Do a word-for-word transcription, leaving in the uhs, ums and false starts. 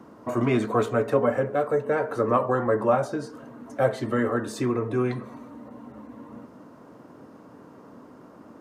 For me is, of course, when I tilt my head back like that, because I'm not wearing my glasses, it's actually very hard to see what I'm doing.